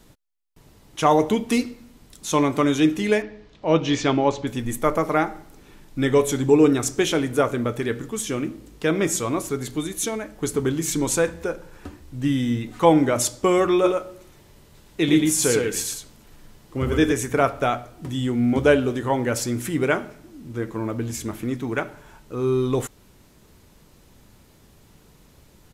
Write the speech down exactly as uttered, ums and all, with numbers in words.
Ciao a tutti, sono Antonio Gentile, oggi siamo ospiti di Statatrà, negozio di Bologna specializzato in batterie e percussioni, che ha messo a nostra disposizione questo bellissimo set di Congas Pearl Elite Series. Come vedete si tratta di un modello di Congas in fibra, con una bellissima finitura. Lo